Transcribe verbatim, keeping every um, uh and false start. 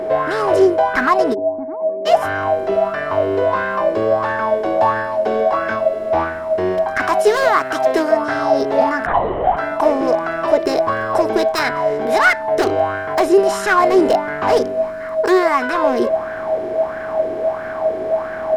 人参、玉ねぎです。形は適当になんかこうこうやってこうこうやってずらっと味にしちゃわないんで、はい。うんでも